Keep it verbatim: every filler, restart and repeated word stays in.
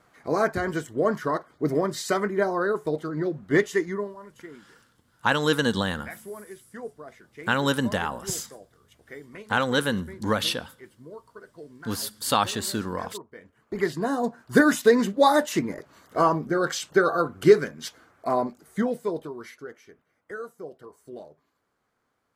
A lot of times it's one truck with one seventy dollar air filter, and you'll bitch that you don't want to change it. I don't live in Atlanta. Next one is fuel pressure. I don't live in Dallas. Okay? I don't live in Russia with Sasha Sudarov. Because now there's things watching it. Um, there, ex there are givens, um, fuel filter restriction, air filter flow.